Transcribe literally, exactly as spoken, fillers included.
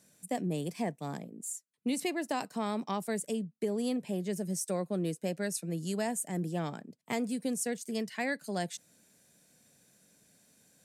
that made headlines. Newspapers dot com offers a billion pages of historical newspapers from the U S and beyond, and you can search the entire collection